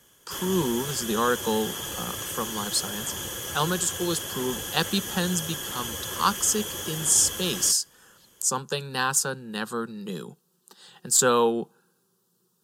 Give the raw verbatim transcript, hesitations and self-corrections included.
Prove, this is the article uh, from Live Science, elementary school has proved EpiPens become toxic in space, something NASA never knew. And so